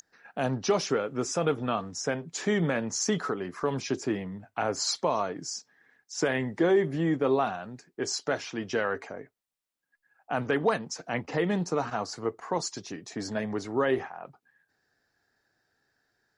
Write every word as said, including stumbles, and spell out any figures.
And Joshua, the son of Nun, sent two men secretly from Shittim as spies, saying, "Go view the land, especially Jericho." And they went and came into the house of a prostitute whose name was Rahab.